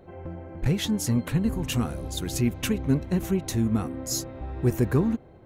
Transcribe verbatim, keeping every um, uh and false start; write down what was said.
Patients in clinical trials receive treatment every two months with the goal